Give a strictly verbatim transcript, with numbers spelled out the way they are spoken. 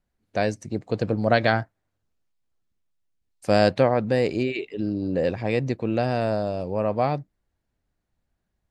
انت عايز تجيب كتب المراجعة، فتقعد بقى ايه ال- الحاجات دي كلها ورا بعض.